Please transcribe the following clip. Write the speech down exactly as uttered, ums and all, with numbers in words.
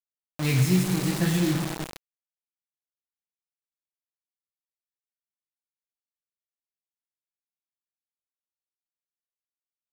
existe aux États-Unis.